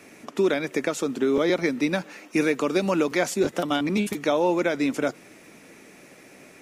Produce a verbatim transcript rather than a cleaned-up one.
en este caso entre Uruguay y Argentina, y recordemos lo que ha sido esta magnífica obra de infraestructura